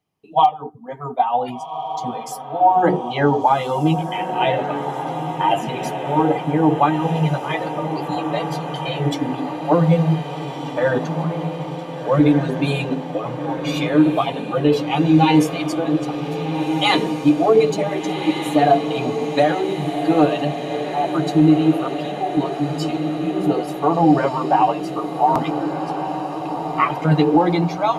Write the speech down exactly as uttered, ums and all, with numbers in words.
Water river valleys to explore near Wyoming and Idaho. As he explored near Wyoming and Idaho, he eventually came to the Oregon Territory. Oregon was being shared by the British and the United States at the time. And the Oregon Territory set up a very good opportunity for people looking to use those fertile river valleys for farming. After the Oregon Trail,